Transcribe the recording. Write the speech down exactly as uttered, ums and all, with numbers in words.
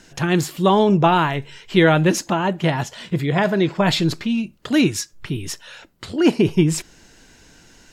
Time's flown by here on this podcast. If you have any questions, p- please, please, please